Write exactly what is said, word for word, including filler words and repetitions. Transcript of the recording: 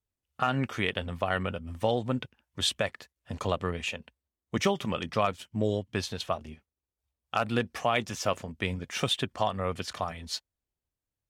and create an environment of involvement, respect, and collaboration, which ultimately drives more business value. Adlib prides itself on being the trusted partner of its clients.